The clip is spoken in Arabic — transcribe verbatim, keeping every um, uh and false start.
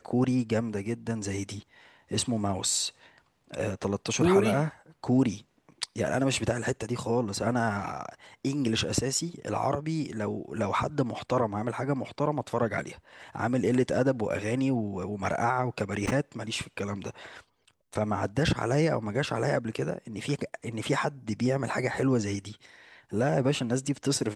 كوري جامدة جدا زي دي. اسمه ماوس. آه تلتاشر كوري. حلقة. كوري. يعني انا مش بتاع الحتة دي خالص. انا انجليش اساسي. العربي لو لو حد محترم عامل حاجة محترمة اتفرج عليها. عامل قلة ادب واغاني و- ومرقعة وكباريهات، ماليش في الكلام ده. فما عداش عليا او ما جاش عليا قبل كده ان في ان في حد بيعمل حاجة حلوة زي دي. لا يا باشا، الناس دي بتصرف